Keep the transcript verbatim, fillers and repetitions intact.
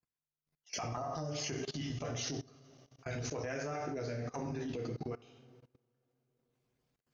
Samantha stirbt tief beim Schub, eine Vorhersage über seine kommende Wiedergeburt.